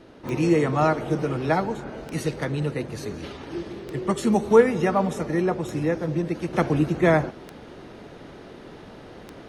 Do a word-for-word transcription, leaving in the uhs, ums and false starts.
Querida y amada región de los lagos, es el camino que hay que seguir. El próximo jueves ya vamos a tener la posibilidad también de que esta política